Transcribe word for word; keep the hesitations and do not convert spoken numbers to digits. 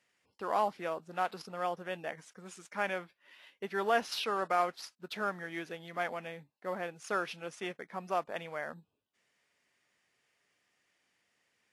through all fields and not just in the relative index, because this is kind of, if you're less sure about the term you're using, you might want to go ahead and search and just see if it comes up anywhere.